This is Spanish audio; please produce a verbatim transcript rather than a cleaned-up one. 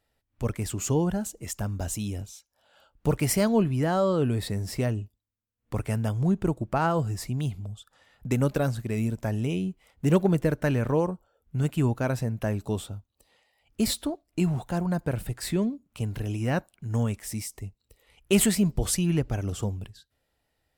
porque sus obras están vacías, porque se han olvidado de lo esencial, porque andan muy preocupados de sí mismos, de no transgredir tal ley, de no cometer tal error, no equivocarse en tal cosa. Esto es buscar una perfección que en realidad no existe. Eso es imposible para los hombres.